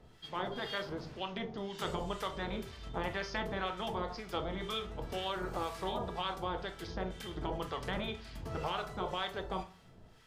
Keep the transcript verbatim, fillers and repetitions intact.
BioNTech has responded to the government of Delhi and it has said there are no vaccines available for uh, from the Bharat Biotech to send to the government of Delhi. The Bharat Biotech company